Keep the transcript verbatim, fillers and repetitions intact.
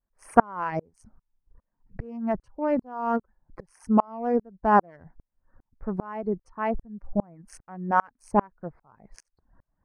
Size. Being a toy dog, the smaller the better, provided type and points are not sacrificed.